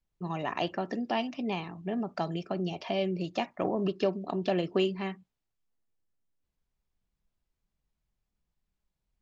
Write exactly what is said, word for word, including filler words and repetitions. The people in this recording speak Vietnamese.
Ngồi lại coi tính toán thế nào, nếu mà cần đi coi nhà thêm thì chắc rủ ông đi chung, ông cho lời khuyên ha.